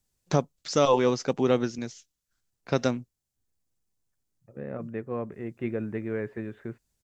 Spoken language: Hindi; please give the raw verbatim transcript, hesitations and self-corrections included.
ठप सा हो गया उसका पूरा बिजनेस, खत्म। अरे अब देखो, अब एक ही गलती की वजह से जिसके